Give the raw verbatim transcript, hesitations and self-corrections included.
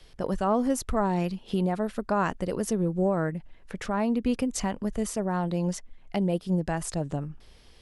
But with all his pride, he never forgot that it was a reward for trying to be content with his surroundings and making the best of them.